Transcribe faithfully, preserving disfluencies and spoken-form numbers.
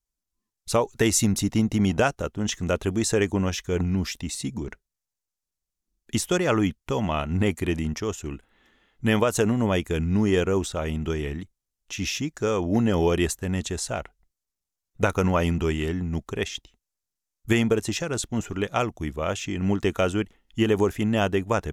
Sau te-ai simțit intimidat atunci când a trebuit să recunoști că nu știi sigur? Istoria lui Toma, necredinciosul, ne învață nu numai că nu e rău să ai îndoieli, ci și că uneori este necesar. Dacă nu ai îndoieli, nu crești. Vei îmbrățișa răspunsurile altcuiva și, în multe cazuri, ele vor fi neadecvate